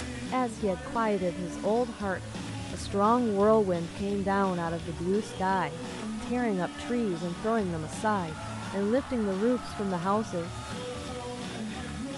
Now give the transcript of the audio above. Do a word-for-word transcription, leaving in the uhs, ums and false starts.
As he had quieted his old heart, a strong whirlwind came down out of the blue sky, tearing up trees and throwing them aside, and lifting the roofs from the houses.